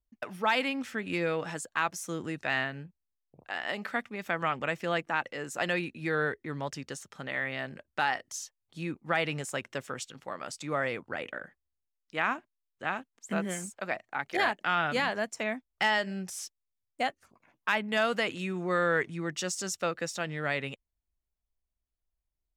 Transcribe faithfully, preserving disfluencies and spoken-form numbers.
Writing for you has absolutely been, and correct me if I'm wrong, but I feel like that is, I know you're you're multidisciplinarian, but you writing is like the first and foremost. You are a writer. Yeah? That that's mm-hmm. okay, accurate. Yeah. Um, yeah, that's fair. And yep. I know that you were you were just as focused on your writing